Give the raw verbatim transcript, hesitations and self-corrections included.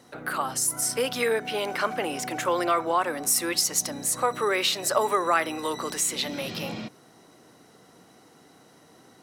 Costs. Big European companies controlling our water and sewage systems. Corporations overriding local decision-making.